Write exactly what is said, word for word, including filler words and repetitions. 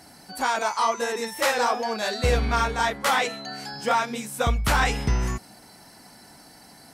I'm tired of all of this hell, I wanna live my life right. Drive me some tight.